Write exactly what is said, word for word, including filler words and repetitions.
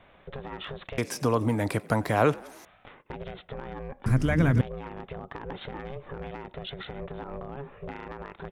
tudáshoz két dolog mindenképpen kell. Egyrészt olyan hát legalább nyelvet jól kell beszélni, ami lehetőség szerint az angol, de nem árt, hogy